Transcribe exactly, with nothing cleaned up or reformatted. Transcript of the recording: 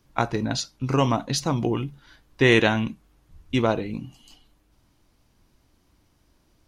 Atenas, Roma, Estambul, Teherán y Bahrein.